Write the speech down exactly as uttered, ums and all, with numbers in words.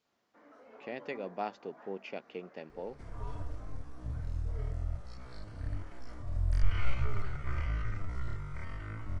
Can I take a bus to Po Chiak Keng Temple?